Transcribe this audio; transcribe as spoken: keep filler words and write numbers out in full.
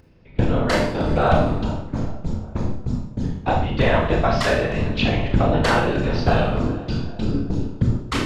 Gonna ring the bell. I'd be damned if I said it didn't change, probably not as it spelled.